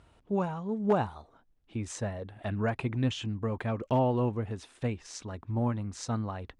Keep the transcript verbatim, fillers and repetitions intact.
"Well, well," he said, and recognition broke out all over his face like morning sunlight.